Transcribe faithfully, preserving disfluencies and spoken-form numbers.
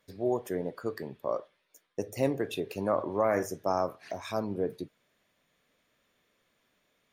as water in a cooking pot. The temperature cannot rise above a hundred degrees.